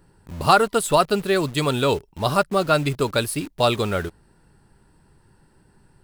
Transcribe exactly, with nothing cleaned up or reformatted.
భారత స్వాతంత్ర్య ఉద్యమంలో మహాత్మా గాంధీతో కలిసి పాల్గొన్నాడు.